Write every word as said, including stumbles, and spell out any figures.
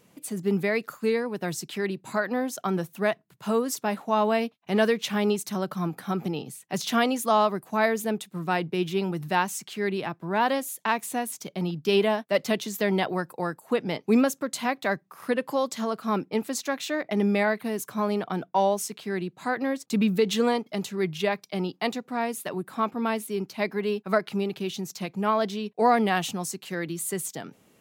has been very clear with our security partners on the threat posed by Huawei and other Chinese telecom companies, as Chinese law requires them to provide Beijing with vast security apparatus access to any data that touches their network or equipment. We must protect our critical telecom infrastructure, and America is calling on all security partners to be vigilant and to reject any enterprise that would compromise the integrity of our communications technology or our national security system.